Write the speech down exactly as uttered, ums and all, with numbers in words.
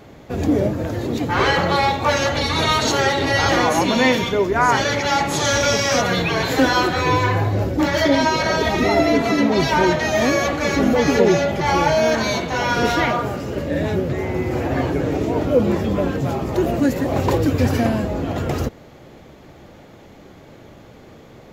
Tutto questa, tutto questa